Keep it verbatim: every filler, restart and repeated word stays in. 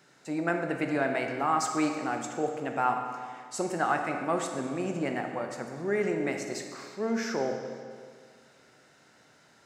So you remember the video I made last week, and I was talking about something that I think most of the media networks have really missed, this crucial